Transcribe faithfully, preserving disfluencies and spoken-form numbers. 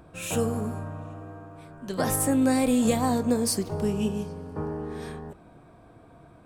Жу два сценария одной судьбы.